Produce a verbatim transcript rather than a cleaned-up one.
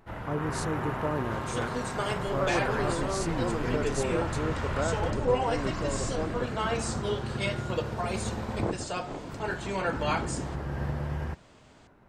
I will say goodbye now, Jack. Well, I see you again. So overall, I think this is a pretty nice little kit for the price. You can pick this up under two hundred bucks.